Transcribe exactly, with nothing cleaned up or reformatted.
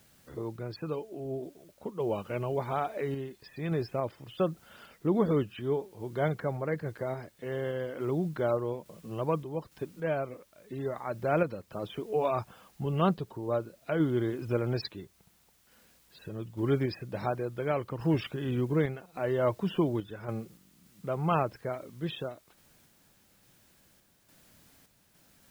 xooggan sida uu ku dhawaaqayna waxa ay siinaysaa fursad lagu xoojiyo hoggaanka maraykanka ah ee lagu gaaro nabad waqti dheer iyo cadaaladda taasi oo ah mudnaanta koowaad ayuu yidhi zelenski sanad guuladii saddexaad ee dagaalka ruushka iyo ukraine ayaa ku soo wajahan dhammaadka bisha